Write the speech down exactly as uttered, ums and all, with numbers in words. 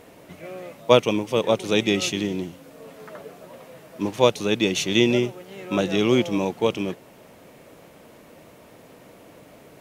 Watu wamekufa, watu zaidi ya ishirini. Wamekufa watu zaidi ya ishirini, majeruhi tumeokoa tume